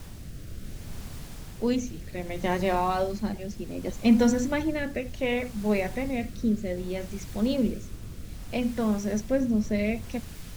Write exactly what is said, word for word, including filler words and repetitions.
Uy, sí, créeme, ya llevaba dos años sin ellas. Entonces, imagínate que voy a tener quince días disponibles. Entonces, pues no sé qué.